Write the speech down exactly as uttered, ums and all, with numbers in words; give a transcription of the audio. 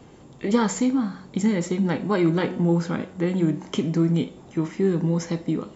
ya same ah isn't it the same like what you like most right then you keep doing it you feel the most happy what